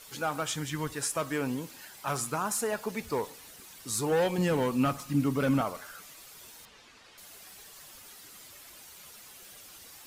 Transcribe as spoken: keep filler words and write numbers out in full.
možná v našem životě stabilní a zdá se, jako by to zlo mělo nad tím dobrem navrch.